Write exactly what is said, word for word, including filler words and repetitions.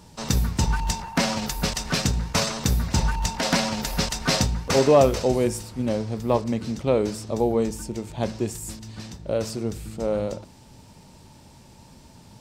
Although I've always, you know, have loved making clothes, I've always sort of had this uh, sort of uh,